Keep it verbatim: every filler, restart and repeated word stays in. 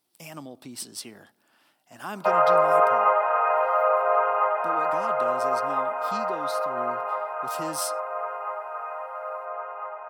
animal pieces here, and I'm going to do my part. But what God does is now he goes through with his